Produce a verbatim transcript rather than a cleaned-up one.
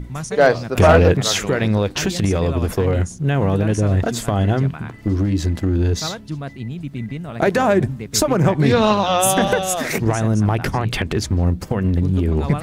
Guys, the got it. Spreading electricity all over the floor. Now we're all gonna die. That's fine. I'm reason through this. I died. Someone help me. Rylan, my content is more important than you.